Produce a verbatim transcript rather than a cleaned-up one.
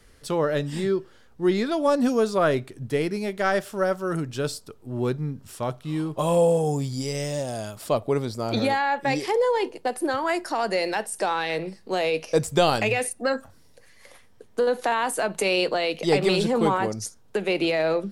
tour. And you were you the one who was like dating a guy forever who just wouldn't fuck you? Oh yeah, fuck. What if it's not her? Yeah, but yeah. I kind of like that's not why I called in. That's gone. Like it's done. I guess the the fast update. Like yeah, I made him watch one. the video.